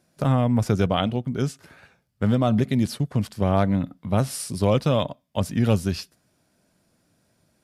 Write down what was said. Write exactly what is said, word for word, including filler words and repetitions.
haben, was ja sehr beeindruckend ist. Wenn wir mal einen Blick in die Zukunft wagen, was sollte aus Ihrer Sicht